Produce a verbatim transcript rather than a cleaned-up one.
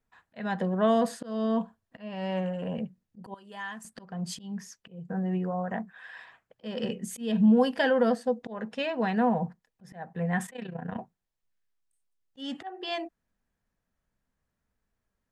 eh, Mato Grosso, eh, Goiás, Tocantins, que es donde vivo ahora. Eh, sí, es muy caluroso porque, bueno, o sea, plena selva, ¿no? Y también,